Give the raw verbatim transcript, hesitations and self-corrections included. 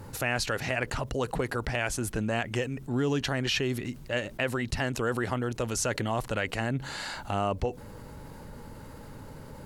faster. I've had a couple of quicker passes than that, getting really trying to shave every tenth or every hundredth of a second off that I can. Uh, but